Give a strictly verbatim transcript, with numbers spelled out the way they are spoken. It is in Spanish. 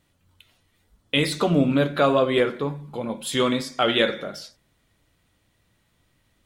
Es como un mercado abierto con opciones abiertas.